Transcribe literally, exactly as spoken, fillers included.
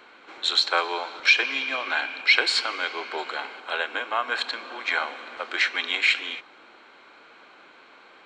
zostało przemienione przez samego Boga, ale my mamy w tym udział, abyśmy nieśli